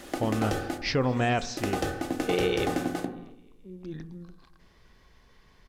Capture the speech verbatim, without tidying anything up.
con Sean O'Mercy, e il,